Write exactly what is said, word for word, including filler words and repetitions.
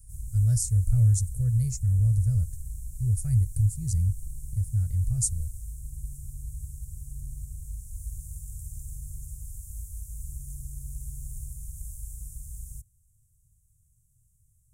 Unless your powers of coordination are well developed, you will find it confusing, if not impossible.